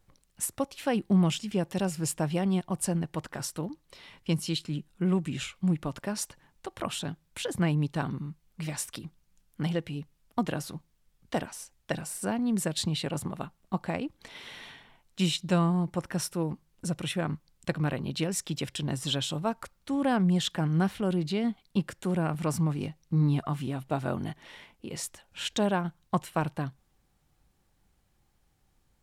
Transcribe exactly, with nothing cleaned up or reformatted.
Spotify umożliwia teraz wystawianie oceny podcastu, więc jeśli lubisz mój podcast, to proszę, przyznaj mi tam gwiazdki. Najlepiej od razu, teraz, teraz, zanim zacznie się rozmowa. Ok? Dziś do podcastu zaprosiłam Dagmarę Niedzielski, dziewczynę z Rzeszowa, która mieszka na Florydzie i która w rozmowie nie owija w bawełnę. Jest szczera, otwarta.